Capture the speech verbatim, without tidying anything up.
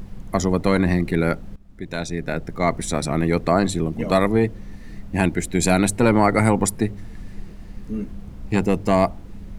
asuva toinen henkilö pitää siitä, että kaapissa olisi aina jotain silloin, kun Joo. tarvii. Ja hän pystyy säännöstelemään aika helposti. Mm. Ja tota,